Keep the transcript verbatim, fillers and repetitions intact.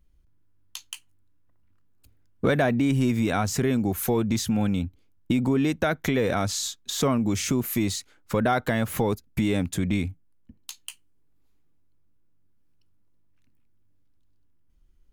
Weather dey heavy as rain go fall dis morning. E go later clear as sun go show face for dat kain four p m today.